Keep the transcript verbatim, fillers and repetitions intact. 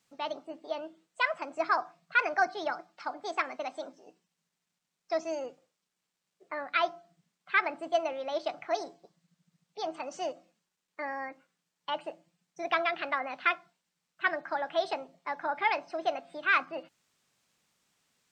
embedding 之间相乘之后，它能够具有统计上的这个性质，就是嗯 i 它们之间的 relation 可以变成是嗯 x， 就是刚刚看到呢，它它们 collocation 呃 co-occurrence 出现的其他的字。